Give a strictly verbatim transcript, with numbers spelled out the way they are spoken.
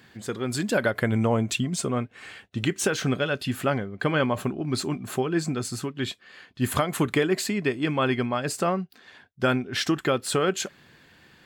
Teams da drin sind ja gar keine neuen Teams, sondern die gibt's ja schon relativ lange. Da kann man ja mal von oben bis unten vorlesen. Das ist wirklich die Frankfurt Galaxy, der ehemalige Meister, dann Stuttgart Surge,